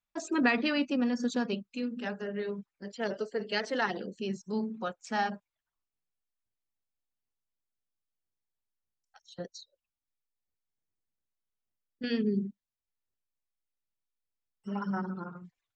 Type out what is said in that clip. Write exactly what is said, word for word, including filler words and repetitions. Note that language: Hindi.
बस मैं बैठी हुई थी, मैंने सोचा देखती हूँ क्या कर रहे हो। अच्छा, तो फिर क्या चला रहे हो? Facebook, WhatsApp? अच्छा अच्छा। हम्म हम्म। हाँ हाँ हाँ।